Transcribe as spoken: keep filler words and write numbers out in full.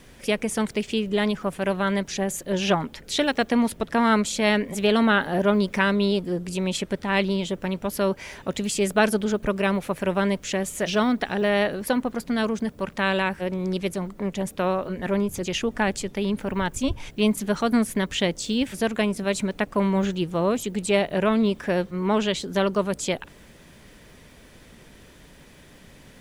jakie są w tej chwili dla nich oferowane przez rząd. Trzy lata temu spotkałam się z wieloma rolnikami, gdzie mnie się pytali, że pani poseł, oczywiście jest bardzo dużo programów oferowanych przez rząd, ale są po prostu na różnych portalach, nie wiedzą często rolnicy, gdzie szukać tej informacji, więc wychodząc naprzeciw, zorganizowaliśmy taką możliwość, gdzie rolnik może zalogować się